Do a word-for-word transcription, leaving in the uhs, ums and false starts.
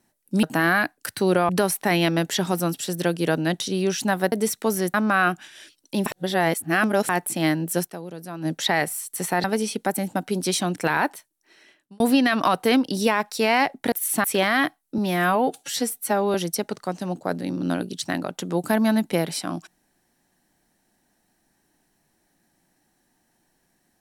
minuta, którą dostajemy przechodząc przez drogi rodne, czyli już nawet dyspozycja ma informację, że jest nam pacjent został urodzony przez cesarza, nawet jeśli pacjent ma pięćdziesiąt lat, mówi nam o tym, jakie pretensje miał przez całe życie pod kątem układu immunologicznego. Czy był karmiony piersią,